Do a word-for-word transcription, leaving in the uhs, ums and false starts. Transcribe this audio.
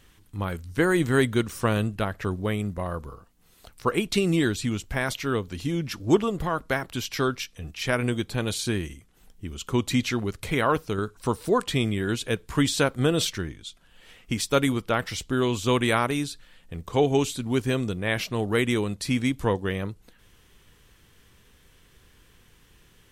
my very, very good friend, Doctor Wayne Barber. For eighteen years, he was pastor of the huge Woodland Park Baptist Church in Chattanooga, Tennessee. He was co-teacher with Kay Arthur for fourteen years at Precept Ministries. He studied with Doctor Spiros Zodhiates and co-hosted with him the national radio and T V program